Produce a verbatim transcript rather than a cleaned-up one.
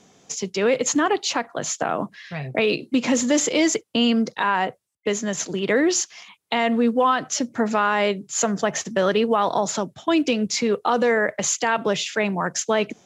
to do it. It's not a checklist though, right? right? Because this is aimed at business leaders, and we want to provide some flexibility while also pointing to other established frameworks like